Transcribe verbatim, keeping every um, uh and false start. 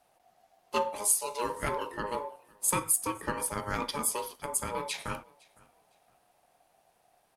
Als sie dort angekommen, setzte Kommissar Walter sich an seinen Schreibtisch.